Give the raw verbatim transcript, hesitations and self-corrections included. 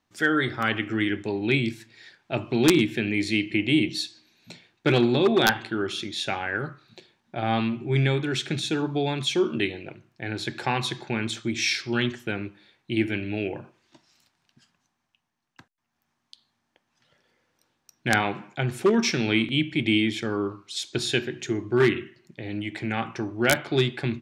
very high degree of belief, of belief in these E P Ds. But a low accuracy sire, um, we know there's considerable uncertainty in them, and as a consequence, we shrink them even more. Now, unfortunately, E P Ds are specific to a breed, and you cannot directly compare